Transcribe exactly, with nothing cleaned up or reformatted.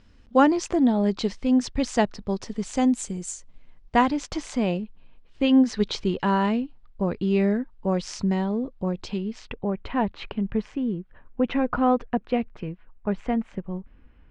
One is the knowledge of things perceptible to the senses, that is to say, things which the eye, or ear, or smell, or taste, or touch can perceive, which are called objective or sensible.